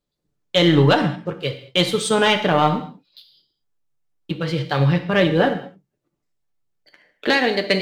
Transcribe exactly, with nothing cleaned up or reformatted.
el lugar, porque es su zona de trabajo y pues si estamos es para ayudar. Claro, independientemente